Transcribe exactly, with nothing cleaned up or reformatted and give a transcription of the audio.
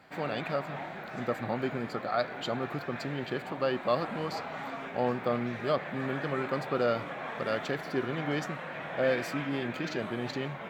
fahren einkaufen und auf dem Heimweg habe ich gesagt, ah, schau mal kurz beim ziemlichen Geschäft vorbei, ich brauche halt was. Und dann ja, bin ich nicht einmal ganz bei der, bei der Geschäftstür drinnen gewesen, äh, sehe ich in Christian drinnen stehen